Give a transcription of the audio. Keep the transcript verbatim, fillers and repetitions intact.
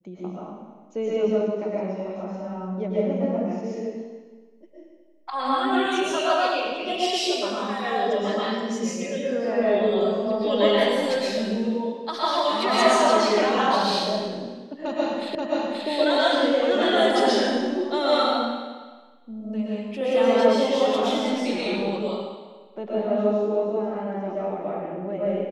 地方，所以就会感觉好像也没那么难吃。哦，那其实哦，那你应该是一个蛮快乐的蛮男型，因为对，我我就我来自成都，哦，这其实确实还好的。我当时我当时在成都，嗯，对，嗯，这家我去过城市里面有过，被朋友说做饭比较寡人味。